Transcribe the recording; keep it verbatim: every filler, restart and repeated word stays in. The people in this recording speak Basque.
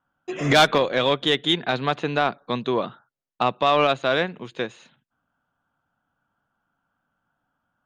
Gako egokiekin asmatzen da kontua, Apaolazaren ustez.